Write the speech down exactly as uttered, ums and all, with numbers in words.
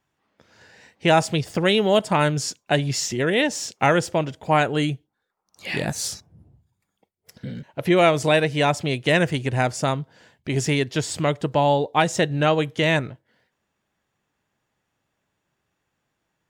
He asked me three more times, "Are you serious?" I responded quietly, yes. yes. Hmm. A few hours later, he asked me again if he could have some because he had just smoked a bowl. I said no again.